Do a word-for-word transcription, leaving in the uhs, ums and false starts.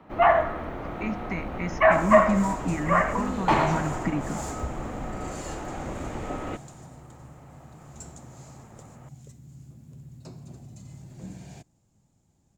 Este es el último y el más corto de los manuscritos.